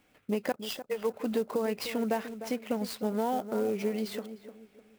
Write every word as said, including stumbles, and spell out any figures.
Mais comme je fais beaucoup de corrections d'articles en ce moment, euh, je lis sur